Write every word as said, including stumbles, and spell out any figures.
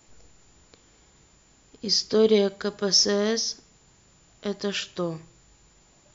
история кпсс это что